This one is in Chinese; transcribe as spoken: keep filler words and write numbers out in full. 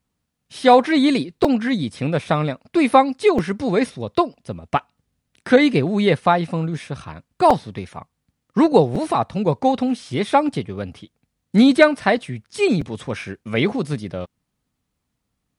晓之以理，动之以情的商量，对方就是不为所动，怎么办？可以给物业发一封律师函，告诉对方，如果无法通过沟通协商解决问题，你将采取进一步措施维护自己的